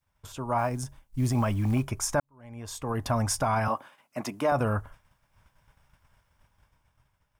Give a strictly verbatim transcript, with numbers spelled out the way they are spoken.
rides using my unique extemporaneous storytelling style, and together